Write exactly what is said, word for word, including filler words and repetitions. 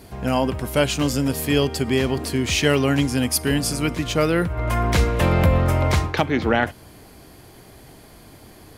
and all the professionals in the field to be able to share learnings and experiences with each other. Companies react